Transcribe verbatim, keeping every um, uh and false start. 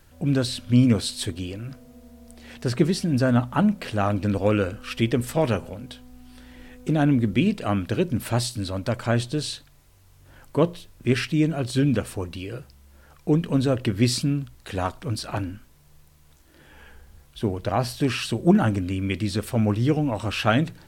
um das Minus zu gehen. Das Gewissen in seiner anklagenden Rolle steht im Vordergrund. In einem Gebet am dritten Fastensonntag heißt es: Gott, wir stehen als Sünder vor dir, und unser Gewissen klagt uns an. So drastisch, so unangenehm mir diese Formulierung auch erscheint,